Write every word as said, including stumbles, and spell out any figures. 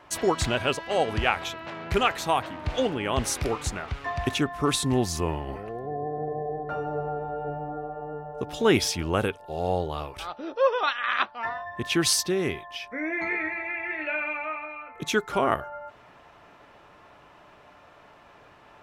Sportsnet has all the action. Canucks hockey, only on Sportsnet. It's your personal zone. The place you let it all out. It's your stage. It's your car.